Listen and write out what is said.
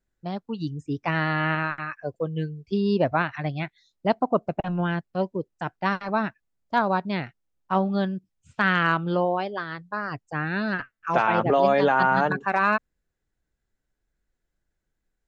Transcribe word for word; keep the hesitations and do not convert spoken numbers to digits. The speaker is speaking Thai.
แม่ผู้หญิงสีกาเออคนหนึ่งที่แบบว่าอะไรเงี้ยแล้วปรากฏไปไปมาๆตำรวจจับได้ว่าเจ้าอาวาสเนี่ยเอาเงินสามร้อยล้านบาทจ้าเอาไปสามแบบเล่นร้อยล้าการพนันนบาคาร่า